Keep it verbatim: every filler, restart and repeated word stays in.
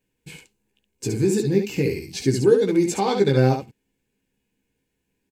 to visit Nick Cage, because we're going to be talking about